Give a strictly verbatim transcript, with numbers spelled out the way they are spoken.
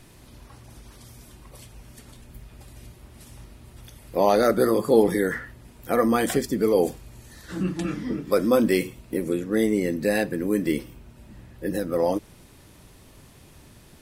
Oh, I got a bit of a cold here. I don't mind fifty below. But Monday, it was rainy and damp and windy. Didn't have it long.